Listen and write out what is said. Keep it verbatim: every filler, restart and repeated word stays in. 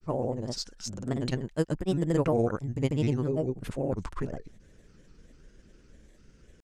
Promise the man opening the door and bidding him for play.